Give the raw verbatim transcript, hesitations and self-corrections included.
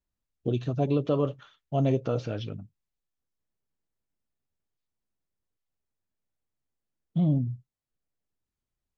পরীক্ষা থাকলে তো আবার অনেকের তো আছে, আসবে না। হুম।